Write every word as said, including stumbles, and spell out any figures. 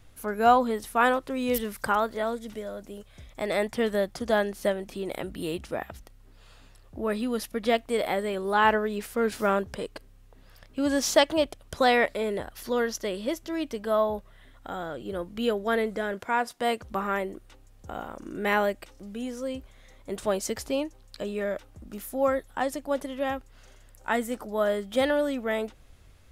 forgo his final three years of college eligibility and enter the two thousand seventeen N B A draft, where he was projected as a lottery first-round pick. He was the second player in Florida State history to go, uh, you know, be a one-and-done prospect behind uh, Malik Beasley in twenty sixteen, a year before Isaac went to the draft. Isaac was generally ranked